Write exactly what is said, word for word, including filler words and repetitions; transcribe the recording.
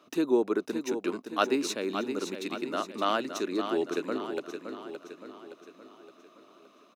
മധ്യഗോപുരത്തിന് ചുറ്റും അതേ ശൈലിയിൽ നിർമ്മിച്ചിരിക്കുന്ന നാല് ചെറിയ ഗോപുരങ്ങൾ ഉണ്ട്.